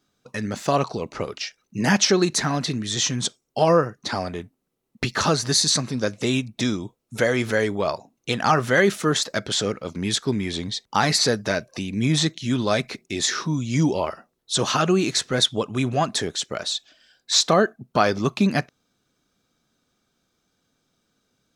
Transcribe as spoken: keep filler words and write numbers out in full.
and methodical approach. Naturally talented musicians are talented because this is something that they do very, very well. In our very first episode of Musical Musings, I said that the music you like is who you are. So how do we express what we want to express? Start by looking at